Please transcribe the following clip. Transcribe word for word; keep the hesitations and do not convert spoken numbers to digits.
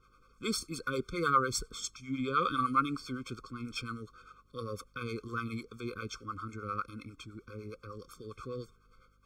This is a P R S Studio, and I'm running through to the clean channel of a Laney V H one hundred R and into a L four twelve.